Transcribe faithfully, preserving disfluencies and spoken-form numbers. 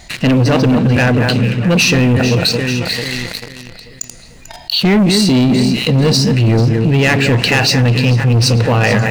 and it was ultimately fabricated. Let's show you what it looks like. Here you see, in this view, the actual casting that came from the supplier.